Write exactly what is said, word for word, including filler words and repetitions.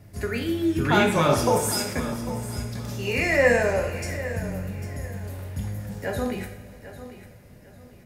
Three, Three puzzles. puzzles. Cute. Those will be